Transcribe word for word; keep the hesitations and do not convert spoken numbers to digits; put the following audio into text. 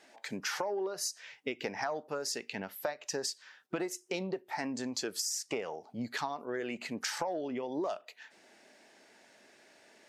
control us, it can help us, it can affect us, but it's independent of skill. You can't really control your luck.